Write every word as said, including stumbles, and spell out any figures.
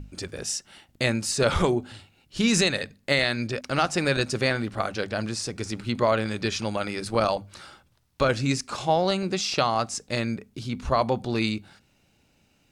to this. And so he's in it. And I'm not saying that it's a vanity project. I'm just saying because he brought in additional money as well. But he's calling the shots, and he probably